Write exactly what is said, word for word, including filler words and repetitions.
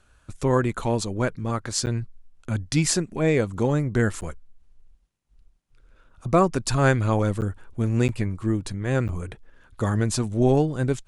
Authority calls a wet moccasin a decent way of going barefoot. About the time, however, when Lincoln grew to manhood, garments of wool and of